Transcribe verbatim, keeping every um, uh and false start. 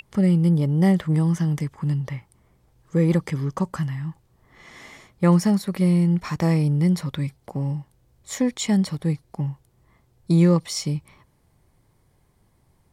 폰에 있는 옛날 동영상들 보는데 왜 이렇게 울컥하나요? 영상 속엔 바다에 있는 저도 있고 술 취한 저도 있고 이유 없이